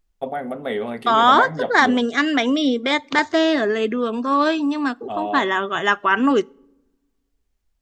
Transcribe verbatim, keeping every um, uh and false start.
Không ăn bánh mì luôn hay kiểu như là Có, bán tức dọc là đường? mình ăn bánh mì be- pate ở lề đường thôi, nhưng mà cũng không phải Ờ, là gọi là quán nổi